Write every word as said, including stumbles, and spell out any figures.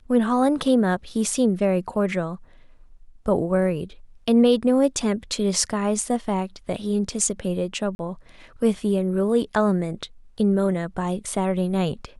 When Holland came up, he seemed very cordial, but worried, and made no attempt to disguise the fact that he anticipated trouble with the unruly element in Mona by Saturday night.